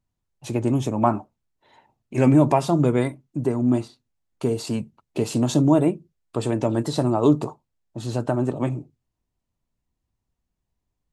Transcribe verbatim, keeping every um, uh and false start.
así que tiene un ser humano. Y lo mismo pasa a un bebé de un mes, que si, que si no se muere, pues eventualmente será un adulto. Es exactamente lo mismo.